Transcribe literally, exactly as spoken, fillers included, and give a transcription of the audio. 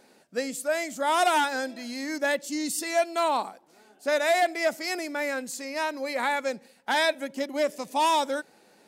These things write I unto you, that ye sin not. Said, and if any man sin, we have an advocate with the Father,